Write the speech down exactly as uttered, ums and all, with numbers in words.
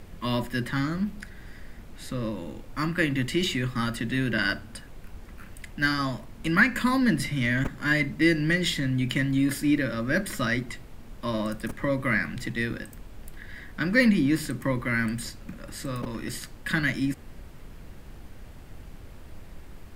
of the time. So I'm going to teach you how to do that. Now, in my comments here, I did mention you can use either a website or the program to do it. I'm going to use the programs, so it's kind of easy.